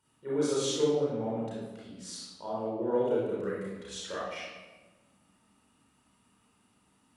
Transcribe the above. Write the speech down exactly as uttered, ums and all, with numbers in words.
It was a stolen moment of peace on a world at the brink of destruction.